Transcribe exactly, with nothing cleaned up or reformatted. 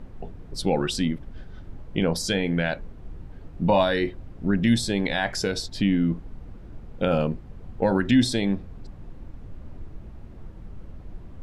it's well received, you know, saying that by reducing access to, um, or reducing